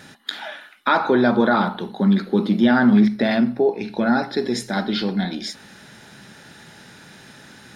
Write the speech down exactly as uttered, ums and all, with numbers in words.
Ha collaborato con il quotidiano Il Tempo e con altre testate giornalistiche.